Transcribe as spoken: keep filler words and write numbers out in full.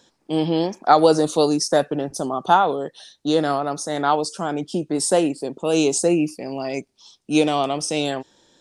Mm-hmm. I wasn't fully stepping into my power. You know what I'm saying? I was trying to keep it safe and play it safe and like, you know what I'm saying?